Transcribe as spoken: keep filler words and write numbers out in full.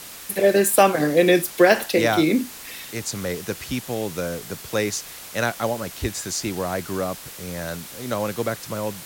there this summer, and it's breathtaking. Yeah, it's amazing. The people, the the place, and I, I want my kids to see where I grew up, and you know, I want to go back to my old